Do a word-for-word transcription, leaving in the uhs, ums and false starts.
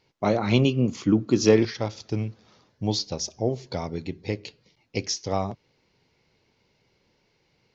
Bei einigen Fluggesellschaften muss das Aufgabegepäck extra